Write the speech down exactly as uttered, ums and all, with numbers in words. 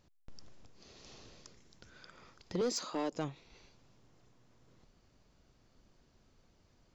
трес хата